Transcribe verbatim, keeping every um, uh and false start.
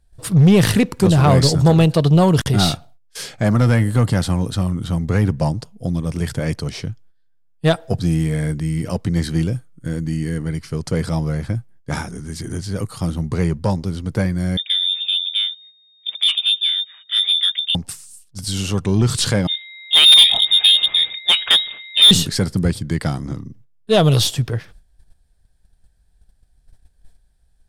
meer grip kunnen houden op het moment dat het nodig is. Ja. Hey, maar dan denk ik ook, ja, zo'n, zo'n, zo'n brede band onder dat lichte etosje. Ja. Op die, uh, die alpiniswielen, uh, die, uh, weet ik veel, twee gram wegen. Ja, dat is, dat is ook gewoon zo'n brede band. Dat is meteen... Uh, het is een soort luchtscherm. Dus, ik zet het een beetje dik aan. Ja, maar dat is super.